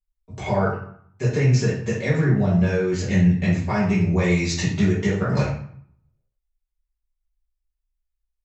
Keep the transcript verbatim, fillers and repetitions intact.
apart the things that, that everyone knows and, and finding ways to do it differently.